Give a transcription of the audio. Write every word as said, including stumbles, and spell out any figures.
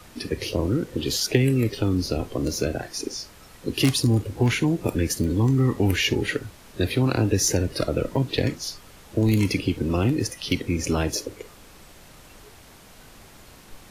to the clone and just scale your clones up on the z-axis. It keeps them all proportional but makes them longer or shorter. Now if you want to add this setup to other objects, all you need to keep in mind is to keep these lights up.